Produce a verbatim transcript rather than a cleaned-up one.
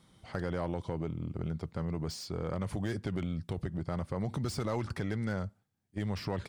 حاجه ليها علاقه باللي انت بتعمله، بس انا فوجئت بالتوبيك بتاعنا. فممكن بس الاول تكلمنا ايه مشروع